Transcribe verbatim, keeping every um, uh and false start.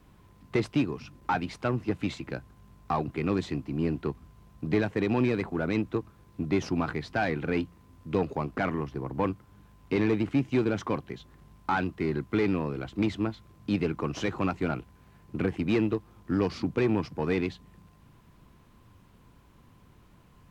Testigos a distancia física, aunque no de sentimiento, de la ceremonia de juramento de Su Majestad el Rey, don Juan Carlos de Borbón, en el edificio de las Cortes, ante el Pleno de las mismas y del Consejo Nacional, recibiendo los supremos poderes